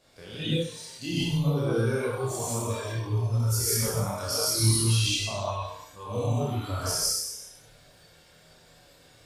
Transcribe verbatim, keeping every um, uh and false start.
Din punct de vedere o formă de îmbunătățire permanentă a stilului și a omului care